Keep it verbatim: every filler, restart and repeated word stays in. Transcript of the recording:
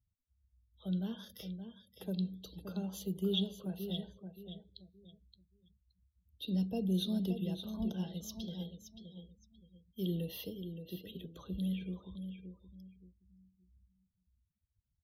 Remarque, remarque comme ton comme corps sait déjà quoi faire. Quoi faire. Tu n'as pas besoin de lui apprendre à respirer. respirer. Il le fait il le depuis fait, le premier jour. jour.